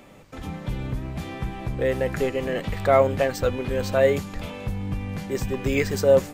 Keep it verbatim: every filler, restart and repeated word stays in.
when I create an account and submit a site. This, this is a